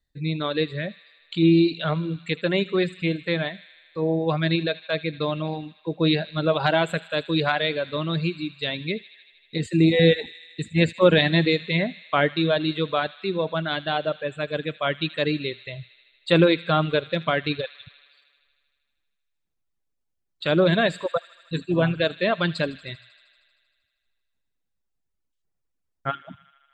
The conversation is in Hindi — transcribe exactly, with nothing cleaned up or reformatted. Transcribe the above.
इतनी नॉलेज है कि हम कितने ही क्विज खेलते रहें तो हमें नहीं लगता कि दोनों को कोई मतलब हरा सकता है, कोई हारेगा, दोनों ही जीत जाएंगे। इसलिए इसलिए इसको रहने देते हैं। पार्टी वाली जो बात थी वो अपन आधा आधा पैसा करके पार्टी कर ही लेते हैं। चलो एक काम करते हैं, पार्टी करते हैं। चलो है ना, इसको बंद इसको बंद करते हैं, अपन चलते हैं। हाँ।